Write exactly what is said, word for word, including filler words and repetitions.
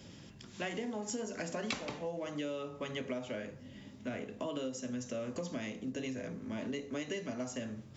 like damn nonsense I study for whole one year one year plus right like all the semester cause my intern is at my my intern is my last sem